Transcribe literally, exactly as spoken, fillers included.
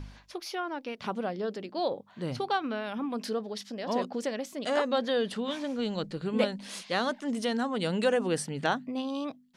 속 시원하게 답을 알려드리고 네. 소감을 한번 들어보고 싶은데요. 어, 저희 고생을 했으니까. 네, 맞아요. 좋은 생각인 것 같아요. 그러면 네. 양어떤 디자인 한번 연결해 보겠습니다. 네.